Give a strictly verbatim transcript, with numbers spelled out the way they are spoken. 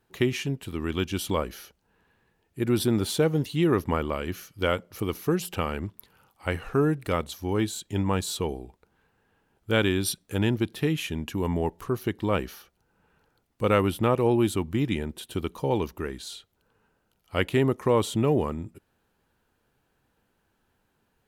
vocation to the religious life. It was in the seventh year of my life that, for the first time, I heard God's voice in my soul. That is, an invitation to a more perfect life. But I was not always obedient to the call of grace. I came across no one